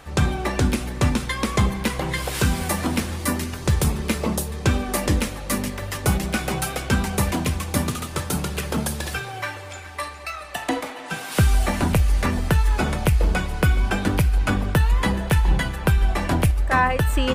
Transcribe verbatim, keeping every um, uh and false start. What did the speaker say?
Kahit sino